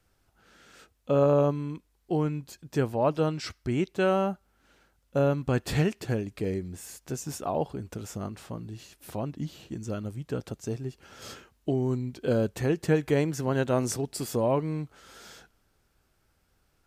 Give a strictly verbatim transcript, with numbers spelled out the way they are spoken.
Ähm, und der war dann später ähm, bei Telltale Games. Das ist auch interessant, fand ich, fand ich in seiner Vita tatsächlich. Und äh, Telltale Games waren ja dann sozusagen